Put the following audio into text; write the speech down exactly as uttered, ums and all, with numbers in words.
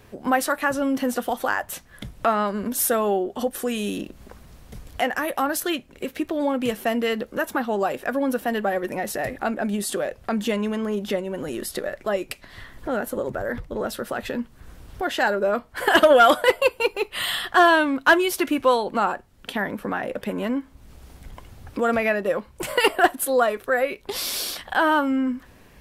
my sarcasm tends to fall flat. Um, so hopefully, and I honestly, if people want to be offended, that's my whole life. Everyone's offended by everything I say. I'm, I'm used to it. I'm genuinely, genuinely used to it. Like, oh, that's a little better. A little less reflection. More shadow, though. Oh, well. um, I'm used to people not caring for my opinion. What am I gonna do? That's life, right? Um,